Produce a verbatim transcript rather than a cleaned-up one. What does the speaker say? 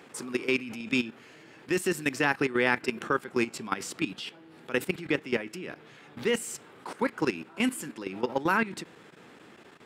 approximately eighty D B. This isn't exactly reacting perfectly to my speech, but I think you get the idea. This quickly, instantly, will allow you to